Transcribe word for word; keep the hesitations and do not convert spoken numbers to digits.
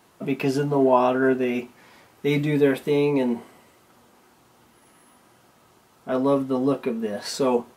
because in the water they they do their thing, and I love the look of this. So